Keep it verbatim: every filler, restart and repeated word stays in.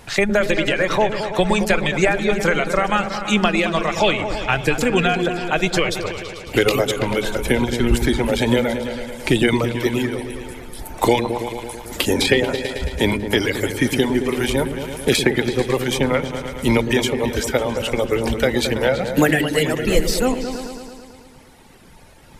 Gendas de Villarejo, como intermediario entre la trama y Mariano Rajoy, ante el tribunal ha dicho esto. Pero las conversaciones, ilustrísima señora, que yo he mantenido con quien sea en el ejercicio de mi profesión es secreto profesional y no pienso contestar a una sola pregunta que se me haga. Bueno, el de no pienso